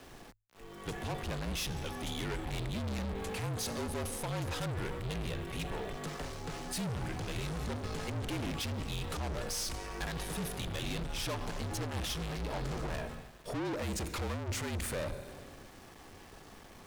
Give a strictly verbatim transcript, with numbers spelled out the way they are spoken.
The population of the European Union counts over five hundred million people. two hundred million engage in e-commerce, and fifty million shop internationally on the web. Hall eight of Cologne Trade Fair.